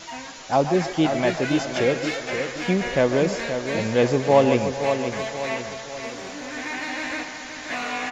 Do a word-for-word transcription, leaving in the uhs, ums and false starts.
Aldersgate Methodist Church, Kew Terrace and Reservoir Link.